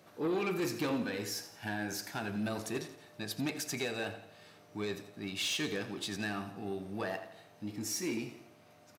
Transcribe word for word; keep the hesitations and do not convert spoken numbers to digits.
All of this gum base has kind of melted and it's mixed together with the sugar, which is now all wet, and you can see